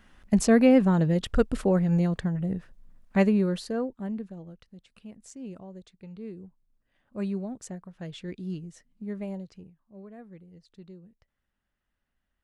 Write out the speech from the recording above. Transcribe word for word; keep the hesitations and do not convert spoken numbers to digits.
And Sergei Ivanovich put before him the alternative. Either you are so undeveloped that you can't see all that you can do, or you won't sacrifice your ease, your vanity, or whatever it is to do it.